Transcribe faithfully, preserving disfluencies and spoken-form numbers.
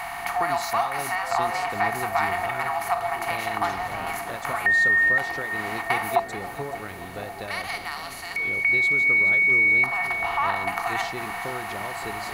pretty solid since the middle of July, and uh, that's why it was so frustrating that we couldn't get to a court ring. But uh, you know, this was the right ruling, and this should encourage all citizens